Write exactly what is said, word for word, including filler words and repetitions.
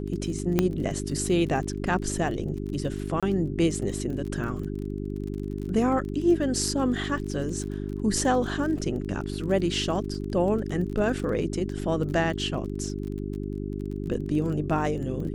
It is needless to say that cab selling is a fine business in the town. There are even some hatters who sell hunting caps ready shot, torn and perforated for the bad shots. But the only buyer known